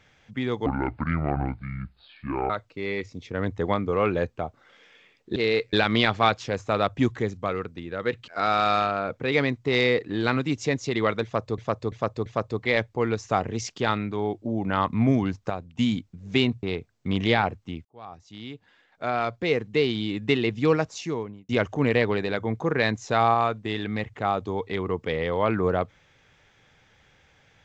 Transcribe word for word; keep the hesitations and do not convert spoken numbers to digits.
con la prima notizia che sinceramente quando l'ho letta le, la mia faccia è stata più che sbalordita, perché uh, praticamente la notizia in sé riguarda il fatto, il, fatto, il, fatto, il fatto che Apple sta rischiando una multa di venti miliardi quasi uh, per dei, delle violazioni di alcune regole della concorrenza del mercato europeo. Allora,